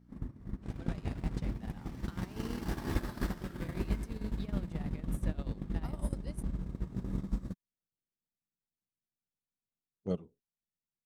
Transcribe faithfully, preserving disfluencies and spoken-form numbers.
What about you? Check that out. I have been very into Yellow Jackets, so guys. Oh, this. Claro.